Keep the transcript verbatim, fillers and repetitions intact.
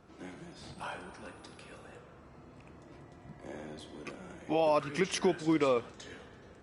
Boah, die Klitschko-Brüder.